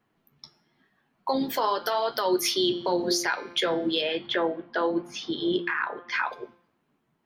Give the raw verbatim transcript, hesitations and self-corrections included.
功課多到似報仇，做嘢做到似淆頭